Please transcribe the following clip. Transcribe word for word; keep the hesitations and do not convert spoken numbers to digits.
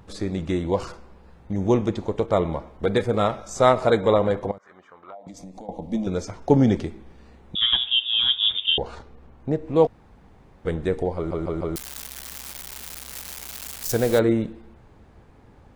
Seyni Gueye wax ñu wëlbati ko totalement ba defe naa sànq rek balaa may commencé émission bi laa gis ni kooku bind na sax communiqué wax nit loo bañ dee ko waxal Sénégalais yi